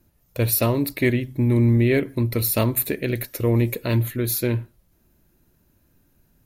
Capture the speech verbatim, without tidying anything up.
Der Sound geriet nun mehr unter sanfte Elektronik-Einflüsse.